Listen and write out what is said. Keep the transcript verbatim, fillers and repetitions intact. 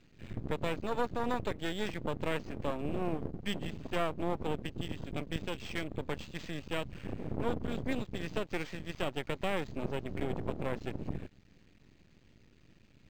катаюсь. Но в основном так я езжу по трассе там, ну, пятьдесят, ну, около пятидесяти, там пятьдесят с чем-то, почти шестьдесят. Ну, плюс-минус пятьдесят-шестьдесят я катаюсь на заднем приводе по трассе.